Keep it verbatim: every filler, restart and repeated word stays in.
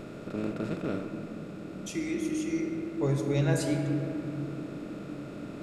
¿Estás aclarado? Sí, sí, sí. Pues fui en la cicla.